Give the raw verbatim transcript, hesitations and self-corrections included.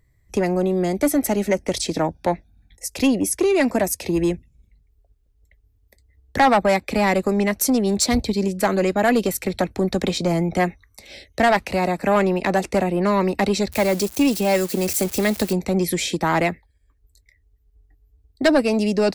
ti vengono in mente senza rifletterci troppo. Scrivi, scrivi e ancora scrivi. Prova poi a creare combinazioni vincenti utilizzando le parole che hai scritto al punto precedente. Prova a creare acronimi, ad alterare i nomi, a ricercare aggettivi che evochino il sentimento che intendi suscitare. Dopo che hai individuato